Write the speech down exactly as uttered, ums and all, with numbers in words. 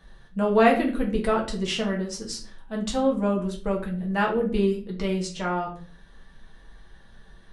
No wagon could be got to the Shimerdas' until a road was broken, and that would be a day's job.